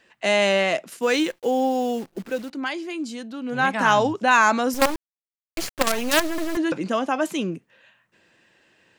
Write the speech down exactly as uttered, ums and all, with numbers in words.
É, foi o, o produto mais vendido no Legal. Natal da Amazon na Espanha. Então eu tava assim...